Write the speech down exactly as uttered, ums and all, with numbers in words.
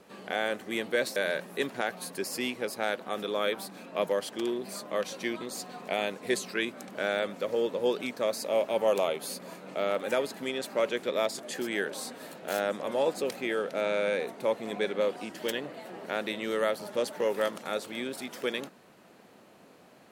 And we invest uh, impact the sea has had on the lives of our schools, our students, and history, um, the whole the whole ethos of, of our lives. Um, and that was a Comenius project that lasted two years. Um, I'm also here uh, talking a bit about e-twinning and the new Erasmus Plus program, as we use e-twinning